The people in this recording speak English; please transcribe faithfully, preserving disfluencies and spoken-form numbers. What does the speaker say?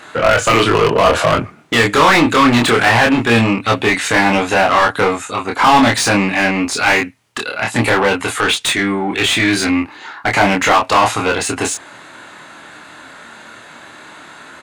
I thought it was really a lot of fun. Yeah, going going into it, I hadn't been a big fan of that arc of, of the comics, and, and I, I think I read the first two issues, and I kind of dropped off of it. I said, this